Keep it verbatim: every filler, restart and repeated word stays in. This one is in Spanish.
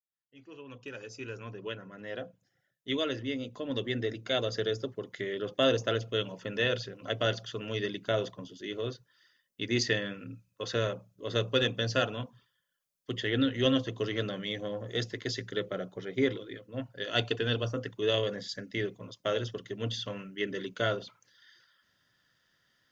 Incluso uno quiera decirles, ¿no? De buena manera. Igual es bien incómodo, bien delicado hacer esto porque los padres tal vez pueden ofenderse. Hay padres que son muy delicados con sus hijos y dicen, o sea, o sea, pueden pensar, ¿no? Pucha, yo no, yo no estoy corrigiendo a mi hijo, este que se cree para corregirlo, Dios, ¿no? Eh, hay que tener bastante cuidado en ese sentido con los padres porque muchos son bien delicados.